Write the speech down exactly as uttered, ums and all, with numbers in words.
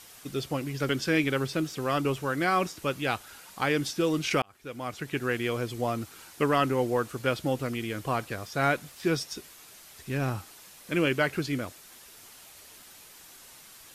at this point, because I've been saying it ever since the Rondos were announced, but yeah, I am still in shock that Monster Kid Radio has won the Rondo Award for Best Multimedia and Podcast. That just, yeah. Anyway, back to his email.